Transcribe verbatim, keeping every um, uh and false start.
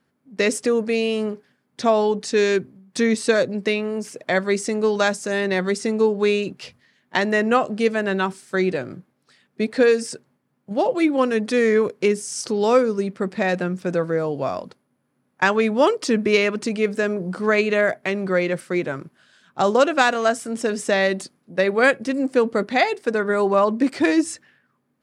they're still being told to do certain things every single lesson, every single week, and they're not given enough freedom. Because what we want to do is slowly prepare them for the real world. And we want to be able to give them greater and greater freedom. A lot of adolescents have said they weren't didn't feel prepared for the real world because